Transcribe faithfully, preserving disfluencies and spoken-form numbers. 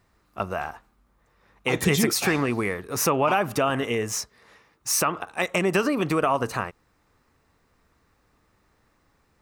of that. It's, it's you... extremely weird. So what I've done is some, and it doesn't even do it all the time.